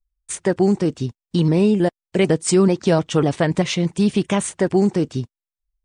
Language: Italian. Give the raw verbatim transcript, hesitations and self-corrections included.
st punto it, email, redazione chiocciola fantascientificast punto it.